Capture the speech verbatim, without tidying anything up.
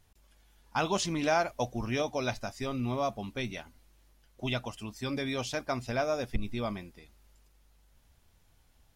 Algo similar ocurrió con la estación Nueva Pompeya, cuya construcción debió ser cancelada definitivamente.